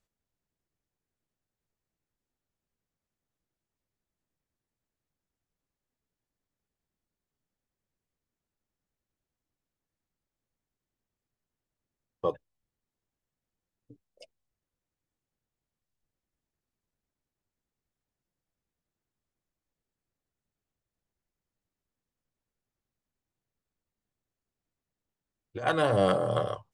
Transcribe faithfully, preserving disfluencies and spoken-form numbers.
اتفضل. لا، انا